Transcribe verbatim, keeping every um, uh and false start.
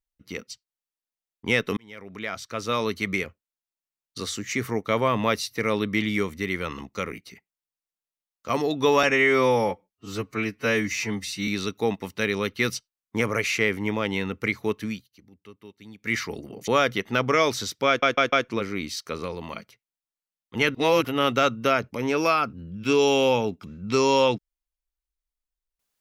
отец. «Нет у меня рубля, сказала тебе». Засучив рукава, мать стирала белье в деревянном корыте. «Кому говорю?» — заплетающимся языком повторил отец, не обращая внимания на приход Витьки, будто тот и не пришел вовсе. «Хватит, набрался, спать, спать, спать ложись», — сказала мать. «Мне вот надо отдать, поняла? Долг, долг».